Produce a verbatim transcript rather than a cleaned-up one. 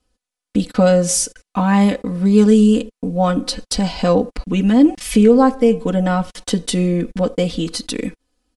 because I really want to help women feel like they're good enough to do what they're here to do.